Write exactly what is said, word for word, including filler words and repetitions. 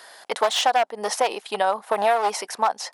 It was shut up in the safe, you know, for nearly six months.